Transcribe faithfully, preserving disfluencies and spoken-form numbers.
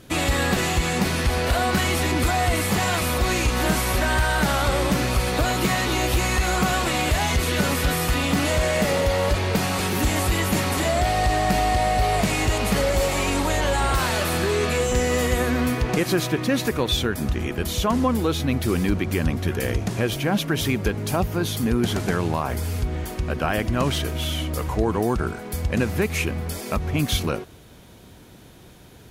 It's a statistical certainty that someone listening to A New Beginning today has just received the toughest news of their life. A diagnosis, a court order, an eviction, a pink slip.